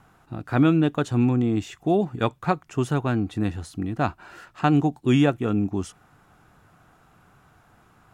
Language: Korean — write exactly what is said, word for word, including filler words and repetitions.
감염내과 전문의이시고 역학조사관 지내셨습니다. 한국의학연구소